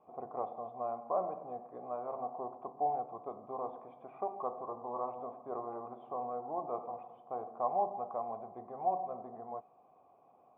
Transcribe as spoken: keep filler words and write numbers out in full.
Прекрасно знаем памятник, и, наверное, кое-кто помнит вот этот дурацкий стишок, который был рожден в первые революционные годы, о том, что стоит комод, на комоде бегемот, на бегемоте